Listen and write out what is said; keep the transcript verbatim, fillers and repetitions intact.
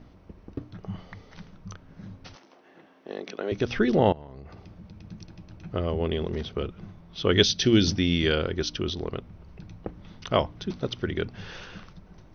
And can I make it three long? Uh, won't you let me split it? So I guess two is the uh, I guess two is the limit. Oh, two, that's pretty good.